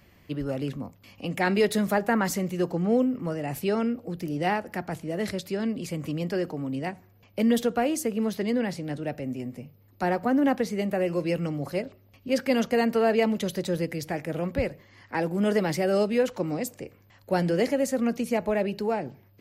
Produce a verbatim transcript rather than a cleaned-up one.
individualismo. En cambio, he hecho en falta más sentido común, moderación, utilidad, capacidad de gestión y sentimiento de comunidad. En nuestro país seguimos teniendo una asignatura pendiente. ¿Para cuándo una presidenta del gobierno mujer? Y es que nos quedan todavía muchos techos de cristal que romper, algunos demasiado obvios como este. Cuando deje de ser noticia por habitual,